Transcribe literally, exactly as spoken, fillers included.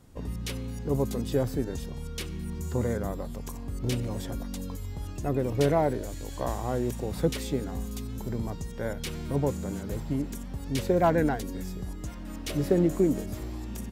ロボットにしやすいでしょ。トレーラーだとか軍用車だとか。だけどフェラーリだとかああいうこうセクシーな車ってロボットにはでき見せられないんですよ。見せにくいんですよ。